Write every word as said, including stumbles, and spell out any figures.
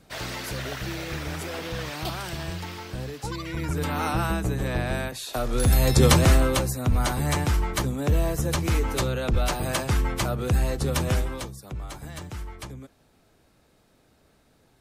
हर चीज राज है, अब है जो है वो समा है, तुम रह सकी तो रबा है, अब है जो है वो समा है।